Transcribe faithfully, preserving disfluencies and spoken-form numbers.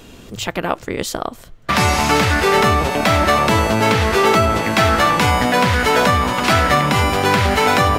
check it out for yourself.